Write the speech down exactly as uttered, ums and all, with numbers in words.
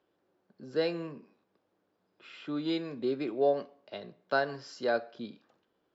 Zeng Shouyin David Wong and Tan Siah Kwee